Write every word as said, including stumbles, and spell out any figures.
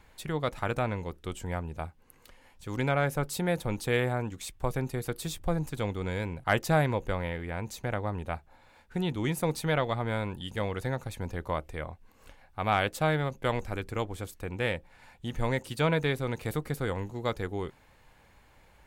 치료가 다르다는 것도 중요합니다. 우리나라에서 치매 전체의 한 육십 퍼센트에서 칠십 퍼센트 정도는 알츠하이머병에 의한 치매라고 합니다. 흔히 노인성 치매라고 하면 이 경우를 생각하시면 될 것 같아요. 아마 알츠하이머병 다들 들어보셨을 텐데 이 병의 기전에 대해서는 계속해서 연구가 되고